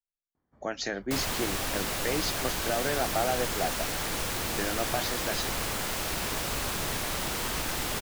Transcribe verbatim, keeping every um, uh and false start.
Quan servisquin el peix pots traure la pala de plata, però no passes d'ací.